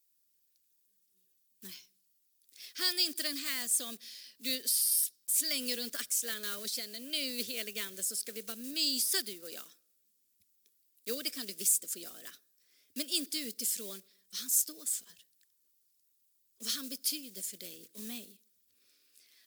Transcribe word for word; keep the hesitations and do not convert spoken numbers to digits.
Nej. Han är inte den här som du slänger runt axlarna och känner nu heliga ande så ska vi bara mysa du och jag. Jo, det kan du visst få göra. Men inte utifrån vad han står för. Och vad han betyder för dig och mig.